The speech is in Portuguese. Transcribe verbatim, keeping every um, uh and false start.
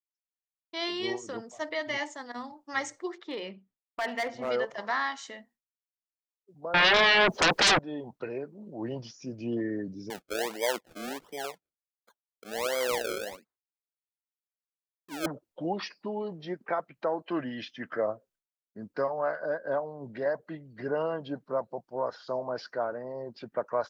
Que do isso? do Não sabia do dessa não. Mas por quê? Qualidade de vida maior tá baixa? maior falta de emprego, o índice de desemprego altíssimo, né, e o custo de capital turística. Então é é é um gap grande para a população mais carente, para a classe